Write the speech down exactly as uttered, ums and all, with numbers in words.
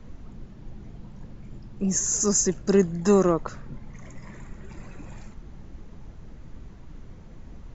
Иисус и придурок.